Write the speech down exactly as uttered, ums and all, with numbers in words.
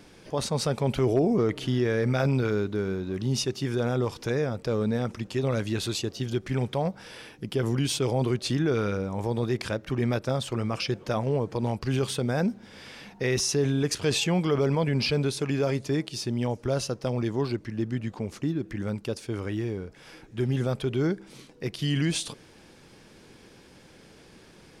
trois cent cinquante euros euh, qui émanent de, de l'initiative d'Alain Lortet, un Tahonnais impliqué dans la vie associative depuis longtemps et qui a voulu se rendre utile euh, en vendant des crêpes tous les matins sur le marché de Tahon euh, pendant plusieurs semaines. Et c'est l'expression globalement d'une chaîne de solidarité qui s'est mise en place à Tahon-les-Vosges depuis le début du conflit, depuis le vingt-quatre février deux mille vingt-deux, et qui illustre